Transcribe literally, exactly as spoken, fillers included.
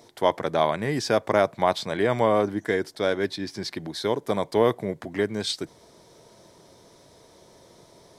това предаване и сега правят матч, нали, ама вика, ето това е вече истински боксер, та на той, ако му погледнеш